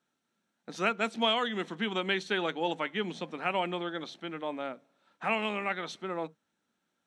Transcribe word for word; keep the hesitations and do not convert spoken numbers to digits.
And so that, that's my argument for people that may say, like, well, if I give them something, how do I know they're going to spend it on that? How do I know they're not going to spend it on...